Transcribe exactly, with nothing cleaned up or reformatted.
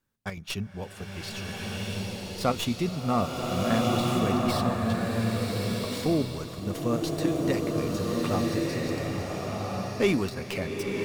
Ancient Watford history. So she didn't know the man was Freddie Snodgrass, but forward for the first two decades of the club's existence. He was the captain.